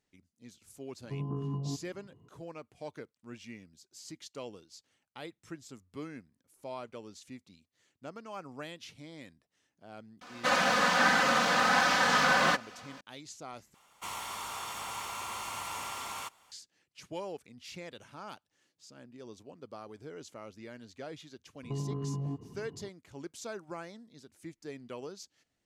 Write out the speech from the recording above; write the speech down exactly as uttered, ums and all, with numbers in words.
is fourteen. Seven Corner Pocket resumes, six dollars. Eight Prince of Boom, five dollars fifty. Number nine Ranch Hand um, is number ten A-Star. twelve Enchanted Heart. Same deal as Wonderbar with her as far as the owners go. She's at twenty-six. thirteen Calypso Rain is at fifteen dollars.